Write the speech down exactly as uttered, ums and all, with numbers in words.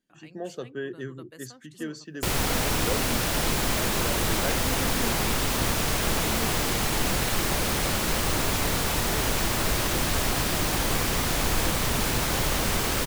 Typiquement, ça Eingeschränkt peut oder oder évo besser? Stehst expliquer du oder aussi des besser? problèmes de blocs. Par exemple, les lags,